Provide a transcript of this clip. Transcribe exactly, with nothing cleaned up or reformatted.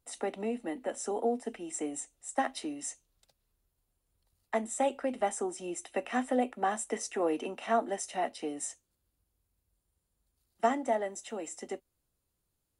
spread movement that saw altarpieces, statues, and sacred vessels used for Catholic Mass destroyed in countless churches. Van Dellen's choice to